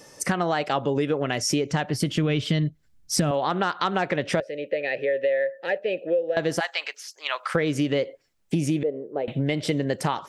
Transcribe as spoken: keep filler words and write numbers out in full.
It's kind of like I'll believe it when I see it type of situation. So I'm not I'm not going to trust anything I hear there. I think Will Levis, I think it's, you know, crazy that he's even like mentioned in the top